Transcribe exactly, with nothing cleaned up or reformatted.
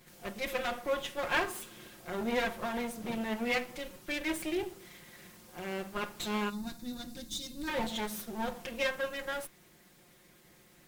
a different approach for us. Uh, we have always been uh, reactive previously, uh, but uh, what we want to achieve now is just work together with us.